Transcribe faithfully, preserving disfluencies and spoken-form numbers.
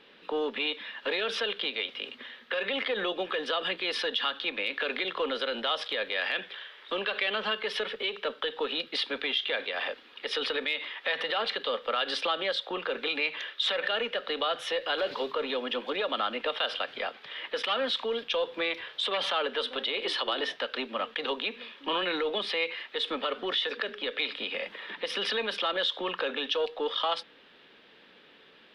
को भी रिहर्सल की गई थी। करगिल के लोगों का इल्जाम है कि इस झांकी में करगिल को नजरअंदाज किया गया है। उनका कहना था कि सिर्फ एक तबके को ही इसमें पेश किया गया है। इस सिलसिले में एहतजाज के तौर पर आज इस्लामिया स्कूल करगिल ने सरकारी तकरीबात से अलग होकर यौम जमहूरिया मनाने का फैसला किया। इस्लामिया स्कूल चौक में सुबह साढ़े दस बजे इस हवाले से तकरीब मुनक्किद होगी। उन्होंने लोगों से इसमें भरपूर शिरकत की अपील की है। इस सिलसिले में इस्लामिया स्कूल करगिल चौक को खास